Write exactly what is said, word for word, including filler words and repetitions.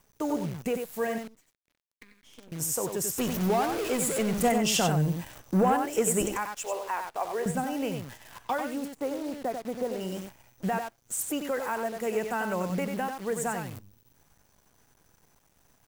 two different, so to speak. One is intention, one is the actual act of resigning. Are you saying technically that Speaker Alan Cayetano did not resign?